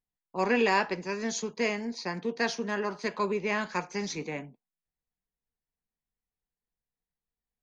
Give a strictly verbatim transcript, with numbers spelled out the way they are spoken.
Horrela, pentsatzen zuten, santutasuna lortzeko bidean jartzen ziren.